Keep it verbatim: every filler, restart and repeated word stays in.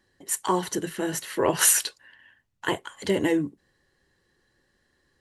It's after the first frost. I, I don't know